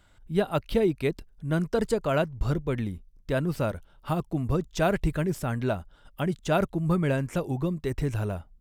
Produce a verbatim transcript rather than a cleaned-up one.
या आख्यायिकेत नंतरच्या काळात भर पडली, त्यानुसार हा कुंभ चार ठिकाणी सांडला आणि चार कुंभमेळ्यांचा उगम तेथे झाला.